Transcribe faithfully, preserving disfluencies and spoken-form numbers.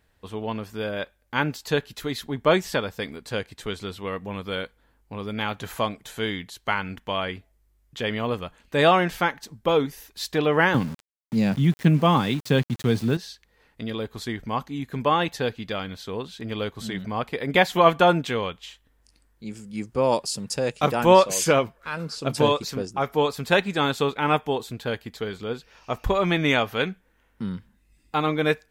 were one of the and turkey twizzlers. We both said, I think, that turkey twizzlers were one of the one of the now defunct foods banned by Jamie Oliver. They are, in fact, both still around. Yeah, you can buy turkey twizzlers in your local supermarket. You can buy turkey dinosaurs in your local mm. supermarket. And guess what I've done, George? You've you've bought some turkey I've dinosaurs bought some, and some I've turkey some, twizzlers. I've bought some turkey dinosaurs and I've bought some turkey twizzlers. I've put them in the oven, mm. and I'm going to